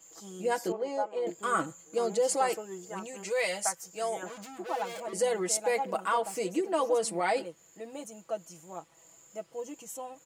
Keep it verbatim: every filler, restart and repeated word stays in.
You have to live in honor. You know, just like when you dress, you know, is that a respectable outfit? You know what's right.